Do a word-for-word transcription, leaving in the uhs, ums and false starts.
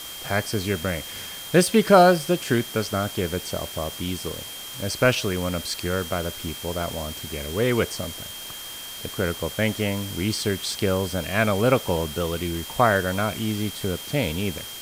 taxes your brain. This because the truth does not give itself up easily, especially when obscured by the people that want to get away with something. The critical thinking, research skills, and analytical ability required are not easy to obtain either.